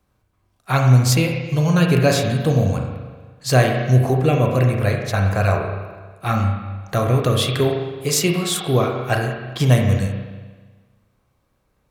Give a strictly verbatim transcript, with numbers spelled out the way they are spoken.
आं मोनसे न' नागिरगासिनो दङमोन, जाय मुखुब लामाफोरनिफ्राय जानगाराव। आं दावराव-दावसिखौ एसेबो सुखुआ आरो गिनाय मोनो।